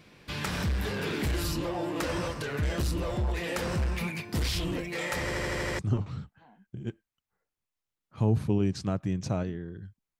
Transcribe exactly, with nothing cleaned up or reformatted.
There is no limit, there is no end. Keep pushing the game. No. It, hopefully it's not the entire